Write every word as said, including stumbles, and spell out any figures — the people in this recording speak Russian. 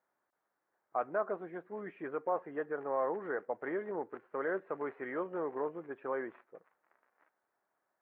Однако существующие запасы ядерного оружия по-прежнему представляют собой серьезную угрозу для человечества.